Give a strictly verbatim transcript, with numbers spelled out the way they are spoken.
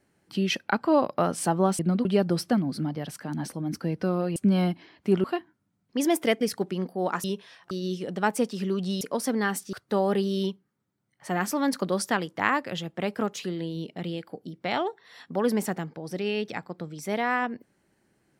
Tiež ako sa vlastne ľudia dostanú z Maďarska na Slovensko? Je to jasne tí ľudia? My sme stretli skupinku asi dvadsať ľudí, osemnásť, ktorí sa na Slovensko dostali tak, že prekročili rieku Ipel. Boli sme sa tam pozrieť, ako to vyzerá.